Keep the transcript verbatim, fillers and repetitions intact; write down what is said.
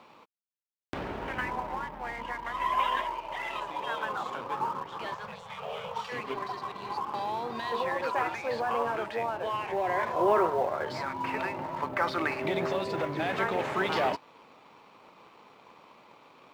nine one one, where's your emergency? Security forces would use all measures. The world is actually running out of water. Water. Water wars. We are killing for gasoline. Getting close to the magical freakout.